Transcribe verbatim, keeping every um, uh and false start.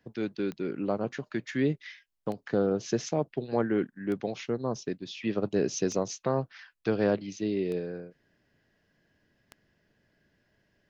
de, de, de la nature que tu es. Donc, euh, c'est ça pour moi le, le bon chemin, c'est de suivre des- ses instincts, de réaliser. euh,